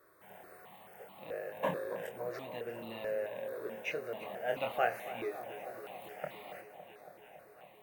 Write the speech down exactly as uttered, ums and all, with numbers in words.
موجودة بالشذر الفايف